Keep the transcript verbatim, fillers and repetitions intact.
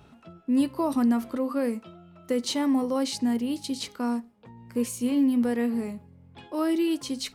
Нікого навкруги, тече молочна річечка, кисільні береги. Ой, річечка,